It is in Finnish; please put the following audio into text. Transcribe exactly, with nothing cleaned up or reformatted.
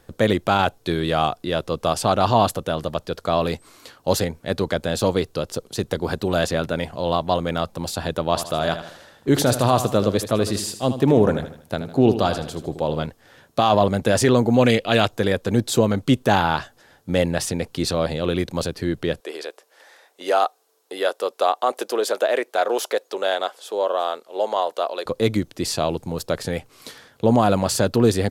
peli päättyy ja, ja tota, saadaan haastateltavat, jotka oli osin etukäteen sovittu, että sitten kun he tulee sieltä, niin ollaan valmiina ottamassa heitä vastaan. Ja yksi näistä haastateltavista oli siis Antti Muurinen, tämän kultaisen sukupolven päävalmentaja. Silloin kun moni ajatteli, että nyt Suomen pitää mennä sinne kisoihin, oli litmaset, hyypiät, tihiset. Ja, ja tota, Antti tuli sieltä erittäin ruskettuneena suoraan lomalta, oliko Egyptissä ollut muistaakseni lomailemassa ja tuli siihen